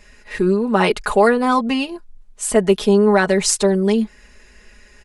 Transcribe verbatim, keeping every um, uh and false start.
"Who might Coronel be?" said the king rather sternly.